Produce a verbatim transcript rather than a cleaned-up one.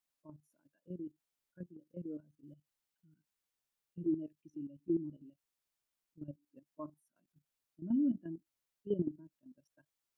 patsaita eri, kaikille erilaisille ää, erimerkkisille huumorille laitettuja patsaita. Ja mä luen tämän pienen pätkän tästä